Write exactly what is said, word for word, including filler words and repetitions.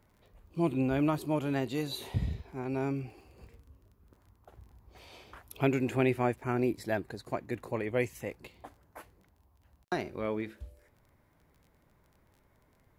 Modern though, nice modern edges, and um, one hundred and twenty-five pounds each lamp, because quite good quality, very thick. Right, well we've